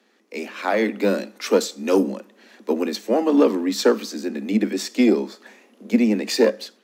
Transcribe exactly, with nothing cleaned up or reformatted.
A hired gun trusts no one, but when his former lover resurfaces in the need of his skills, Gideon accepts.